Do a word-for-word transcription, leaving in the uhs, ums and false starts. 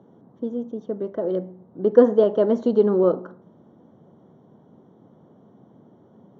Physics teacher break up with a, because their chemistry didn't work.